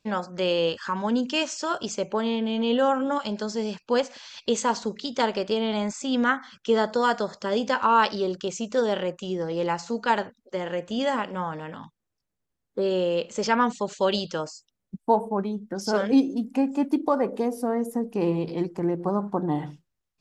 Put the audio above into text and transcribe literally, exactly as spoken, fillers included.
de jamón y queso y se ponen en el horno, entonces después esa azuquita que tienen encima queda toda tostadita, ah, y el quesito derretido y el azúcar derretida, no, no, no. Eh, se llaman fosforitos, Fosforitos. o- son ¿Y, y qué, qué tipo de queso es el que, el que le puedo poner?